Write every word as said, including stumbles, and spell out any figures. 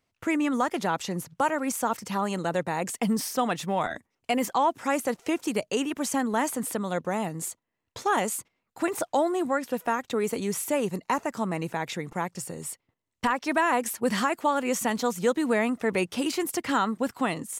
premium luggage options, buttery soft Italian leather bags, and so much more. And is all priced at fifty to eighty percent less than similar brands. Plus, Quince only works with factories that use safe and ethical manufacturing practices. Pack your bags with high-quality essentials you'll be wearing for vacations to come with Quince.